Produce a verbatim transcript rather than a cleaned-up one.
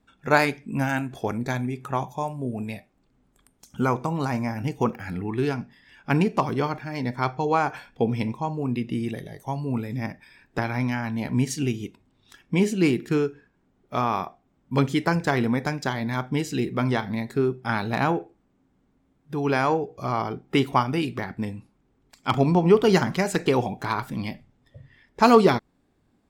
รายงานผลการวิเคราะห์ข้อมูลเนี่ยเราต้องรายงานให้คนอ่านรู้เรื่องอันนี้ต่อยอดให้นะครับเพราะว่าผมเห็นข้อมูลดีๆหลายๆข้อมูลเลยนะแต่รายงานเนี่ย mislead mislead คือเอ่อบางทีตั้งใจหรือไม่ตั้งใจนะครับ mislead บางอย่างเนี่ยคืออ่านแล้วดูแล้วเอ่อตีความได้อีกแบบนึงอ่ะผมผมยกตัวอย่างแค่สเกลของกราฟอย่างเงี้ยถ้าเราอยาก